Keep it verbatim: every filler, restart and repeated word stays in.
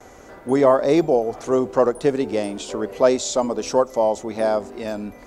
We are able, through productivity gains, to replace some of the shortfalls we have in